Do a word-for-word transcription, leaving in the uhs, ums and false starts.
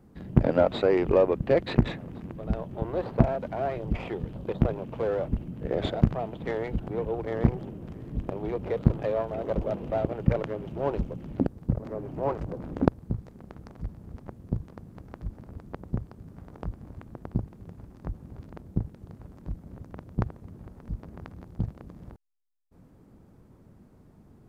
and not save Lubbock, Texas. But now, on this side, I am sure that this thing will clear up. Yes, sir. I promised hearings, we'll hold hearings, and we'll catch some hell. Now I got about five hundred telegrams this morning, but telegram this morning, but